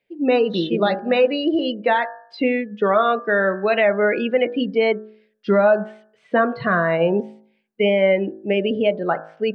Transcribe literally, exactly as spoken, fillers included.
Maybe, like maybe he got too drunk or whatever. Even if he did drugs sometimes, then maybe he had to like sleep